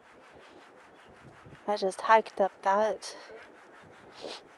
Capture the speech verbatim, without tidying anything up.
I just hiked up that.